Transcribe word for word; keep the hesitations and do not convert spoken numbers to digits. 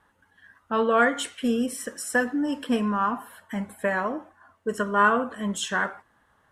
A large piece suddenly came off and fell with a loud and sharp